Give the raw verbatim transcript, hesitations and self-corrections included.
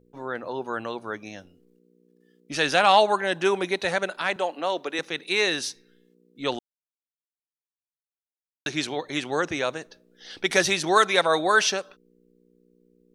over and over and over again. You say, is that all we're going to do when we get to heaven? I don't know, but if it is, you'll He's, he's worthy of it, because he's worthy of our worship.